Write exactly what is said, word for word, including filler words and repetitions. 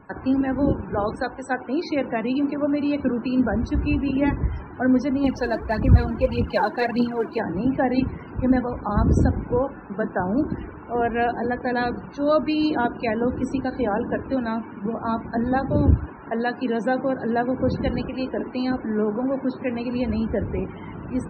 आती हूँ। मैं वो ब्लॉग्स आपके साथ नहीं शेयर कर रही क्योंकि वो मेरी एक रूटीन बन चुकी हुई है और मुझे नहीं अच्छा लगता कि मैं उनके लिए क्या कर रही हूँ और क्या नहीं कर रही, कि मैं वो आप सबको बताऊँ। और अल्लाह ताला जो भी आप कह लो किसी का ख्याल करते हो ना, वो आप अल्लाह को, अल्लाह की रज़ा को और अल्लाह को खुश करने के लिए करते हैं, आप लोगों को खुश करने के लिए नहीं करते। इस